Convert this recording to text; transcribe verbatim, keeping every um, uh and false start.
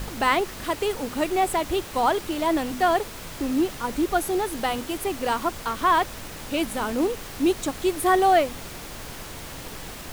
Bank खाते उघडण्यासाठी call केल्यानंतर तुम्ही आधीपासूनच बँकेचे ग्राहक आहात हे जाणून मी चकित झालोय.